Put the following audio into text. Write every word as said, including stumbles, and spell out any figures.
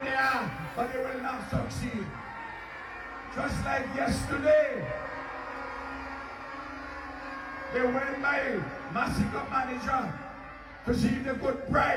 but they will not succeed. Just like yesterday, they went by Massacre Manager to see the good bride.